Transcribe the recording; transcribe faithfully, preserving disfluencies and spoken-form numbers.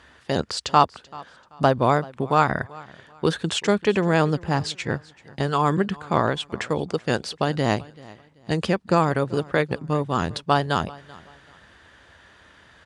fence topped by barbed wire was constructed around the pasture, and armored cars patrolled the fence by day and kept guard over the pregnant bovines by night.